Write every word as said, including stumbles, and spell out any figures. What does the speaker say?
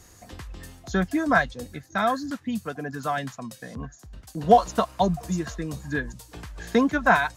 So if you imagine, if thousands of people are going to design something, what's the obvious thing to do? Think of that